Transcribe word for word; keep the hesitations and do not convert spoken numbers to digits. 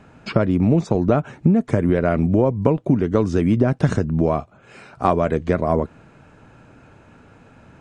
چواری مووسڵدا نەکاروێران بووە بەڵکو لەگەڵ زەویدا تەخت بووە. ئاوارە گەڕاوە